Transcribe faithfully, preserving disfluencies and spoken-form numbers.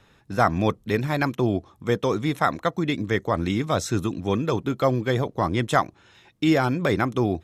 giảm một đến hai năm tù về tội vi phạm các quy định về quản lý và sử dụng vốn đầu tư công gây hậu quả nghiêm trọng, y án bảy năm tù